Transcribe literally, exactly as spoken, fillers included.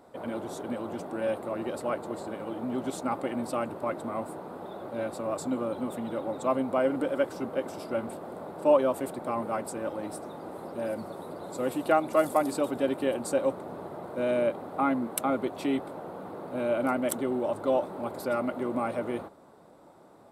and it'll just and it'll just break, or you get a slight twist in it, and you'll just snap it in inside the pike's mouth. Uh, so that's another another thing you don't want. So having by having a bit of extra extra strength, forty or fifty pound, I'd say at least. Um, so if you can, try and find yourself a dedicated setup. Uh, I'm I'm a bit cheap, uh, and I make do with what I've got. Like I say, I make do with my heavy.